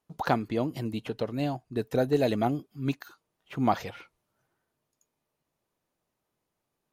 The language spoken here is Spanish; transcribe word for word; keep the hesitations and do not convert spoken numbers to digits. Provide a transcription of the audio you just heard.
subcampeón en dicho torneo, detrás del alemán Mick Schumacher.